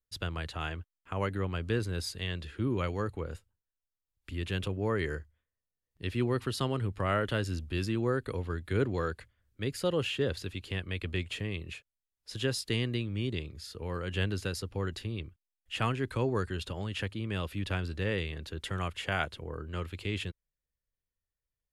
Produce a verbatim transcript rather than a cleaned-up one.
spend my time, how I grow my business, and who I work with. Be a gentle warrior. If you work for someone who prioritizes busy work over good work, make subtle shifts if you can't make a big change. Suggest standing meetings or agendas that support a team. Challenge your coworkers to only check email a few times a day and to turn off chat or notifications.